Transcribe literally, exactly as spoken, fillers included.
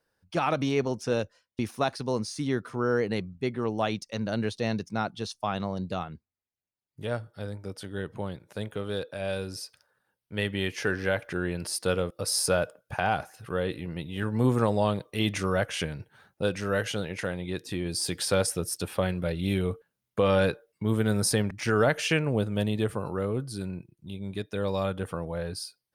got to be able to be flexible and see your career in a bigger light and understand it's not just final and done. Yeah, I think that's a great point. Think of it as maybe a trajectory instead of a set path, right? You mean you're moving along a direction. That direction that you're trying to get to is success that's defined by you, but moving in the same direction with many different roads, and you can get there a lot of different ways.